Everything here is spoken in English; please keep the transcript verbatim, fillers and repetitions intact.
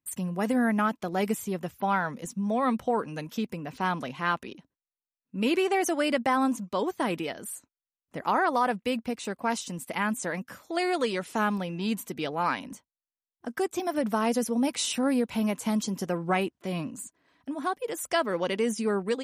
asking whether or not the legacy of the farm is more important than keeping the family happy. Maybe there's a way to balance both ideas. There are a lot of big-picture questions to answer, and clearly your family needs to be aligned. A good team of advisors will make sure you're paying attention to the right things and will help you discover what it is you're really